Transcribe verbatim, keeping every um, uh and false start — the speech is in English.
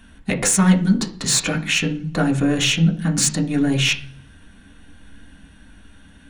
excitement, distraction, diversion and stimulation.